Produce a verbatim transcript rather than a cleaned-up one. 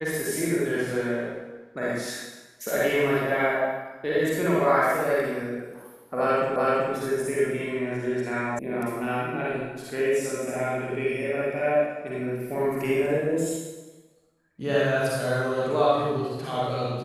just to see that there's a, like, a game like that. It, it's been a while. I feel like uh, a lot of, a lot of people just think of gaming as it is now. You know, not, not as great, so to have a big hit like that in the form of game that it is. Yeah, that's fair. Like, a lot of people talk about